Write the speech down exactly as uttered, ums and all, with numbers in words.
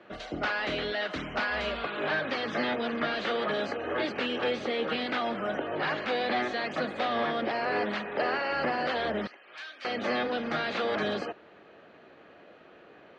Right, left, right. I'm dancing with my shoulders. This beat is taking over. I heard a saxophone. Da, da, da, da, da. Dancing with my shoulders.